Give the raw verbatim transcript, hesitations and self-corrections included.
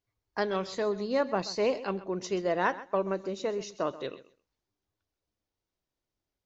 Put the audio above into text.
En el seu dia va ser amb considerat pel mateix Aristòtil.